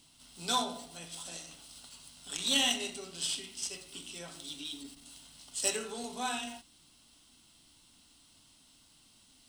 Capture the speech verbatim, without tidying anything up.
Non, mes frères, rien n'est au-dessus de cette piqûre divine. C'est le bon vin.